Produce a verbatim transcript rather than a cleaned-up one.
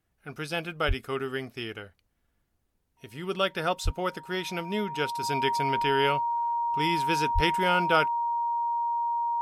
and presented by Decoder Ring Theater. If you would like to help support the creation of new Justice and Dixon material, please visit patreon dot com.